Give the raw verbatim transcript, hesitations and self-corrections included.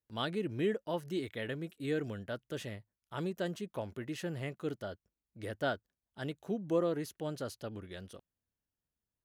मागीर mid of the academic year म्हणटात तशें, आमी तांची कॉम्पिटिशन हें करतात, घेतात, आनी खूब बरो रिस्पॉन्स आसता भुरग्यांचो.